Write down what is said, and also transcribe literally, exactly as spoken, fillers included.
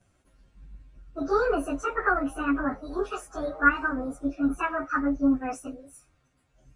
The game is a typical example of the intrastate rivalries between several public universities.